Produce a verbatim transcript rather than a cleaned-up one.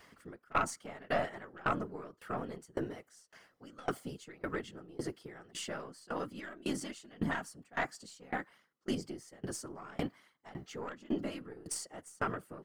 from across Canada and around the world thrown into the mix. We love featuring original music here on the show, so if you're a musician and have some tracks to share, please do send us a line at Georgian Bay Roots at summerfolk